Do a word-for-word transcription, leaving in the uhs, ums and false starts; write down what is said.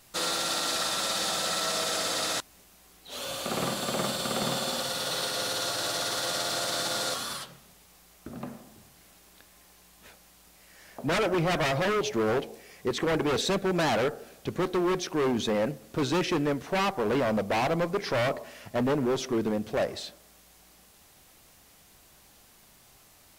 Now that we have our holes drilled, it's going to be a simple matter to put the wood screws in, position them properly on the bottom of the truck, and then we'll screw them in place.